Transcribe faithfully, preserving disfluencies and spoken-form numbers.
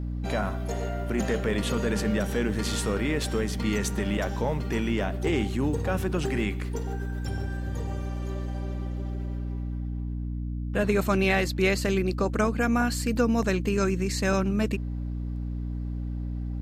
Βρείτε περισσότερες ενδιαφέρουσες ιστορίες στο sbs.com.au κάθετος Greek. Ραδιοφωνία ες μπι ες ελληνικό πρόγραμμα, σύντομο δελτίο ειδήσεων με την